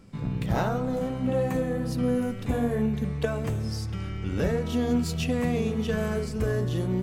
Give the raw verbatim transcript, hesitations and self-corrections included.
Calendars will turn to dust, legends change as legends